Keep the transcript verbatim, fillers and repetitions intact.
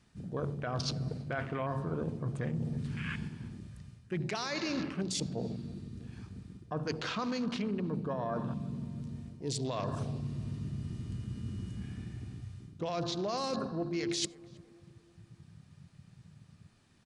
What, bounce back it off of it? Okay. The guiding principle of the coming kingdom of God is love. God's love will be expressed